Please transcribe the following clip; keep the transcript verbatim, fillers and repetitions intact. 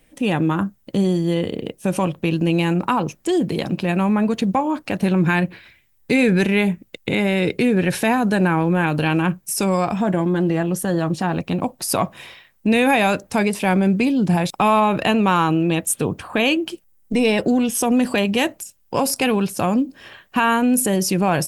tema i, för folkbildningen alltid egentligen. Om man går tillbaka till de här ur, eh, urfäderna och mödrarna så har de en del att säga om kärleken också. Nu har jag tagit fram en bild här av en man med ett stort skägg. Det är Olsson med skägget, Oskar Olsson. Han sägs ju vara